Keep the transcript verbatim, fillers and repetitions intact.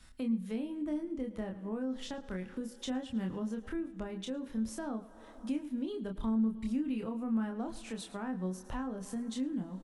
In vain then did that royal shepherd, whose judgment was approved by Jove himself, give me the palm of beauty over my lustrous rivals Pallas and Juno.